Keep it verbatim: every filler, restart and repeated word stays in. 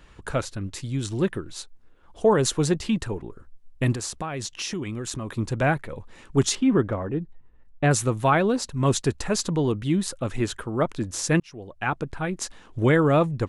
Accustomed to use liquors, Horace was a teetotaler and despised chewing or smoking tobacco, which he regarded as the vilest, most detestable abuse of his corrupted sensual appetites, whereof